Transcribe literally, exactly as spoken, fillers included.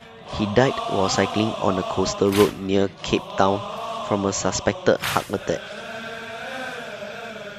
He died while cycling on a coastal road near Cape Town from a suspected heart attack.